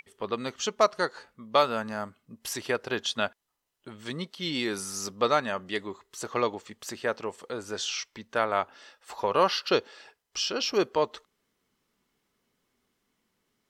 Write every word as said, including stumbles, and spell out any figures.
W podobnych przypadkach badania psychiatryczne. Wyniki z badania biegłych psychologów i psychiatrów ze szpitala w Choroszczy przeszły pod